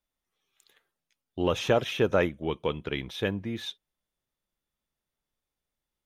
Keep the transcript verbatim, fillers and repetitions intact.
La xarxa d'aigua contra incendis